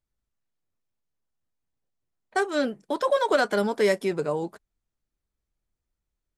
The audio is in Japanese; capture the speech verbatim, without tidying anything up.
多分、男の子だったら元野球部が多く